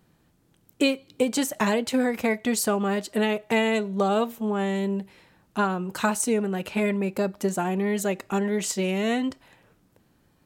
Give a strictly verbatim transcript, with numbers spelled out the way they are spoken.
it it just added to her character so much. And I and I love when um, costume and like hair and makeup designers like understand